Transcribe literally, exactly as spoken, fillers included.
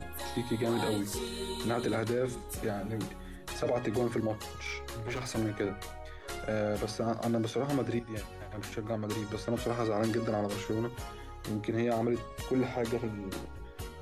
تكتيكي جامد قوي، صناعة الاهداف يعني سبعة اجوان في الماتش مفيش احسن من كده. آه بس انا بصراحه مدريد يعني انا بشجع مدريد، بس انا بصراحه زعلان جدا على برشلونه. يمكن هي عملت كل حاجه في